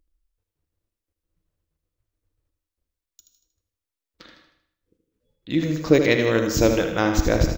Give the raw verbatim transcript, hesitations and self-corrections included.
You can click anywhere in the subnet mask